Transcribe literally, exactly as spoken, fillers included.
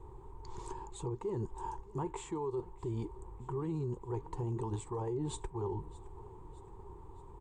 So again, make sure that the green rectangle is raised. We'll